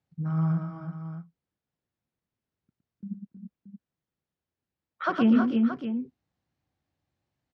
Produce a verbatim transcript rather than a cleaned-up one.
아. 하긴, 하긴, 하긴.